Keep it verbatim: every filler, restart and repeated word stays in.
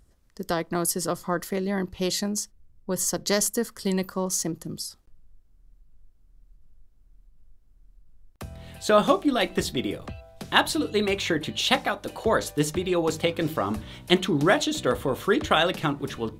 the diagnosis of heart failure in patients with suggestive clinical symptoms. So I hope you liked this video. Absolutely make sure to check out the course this video was taken from and to register for a free trial account which will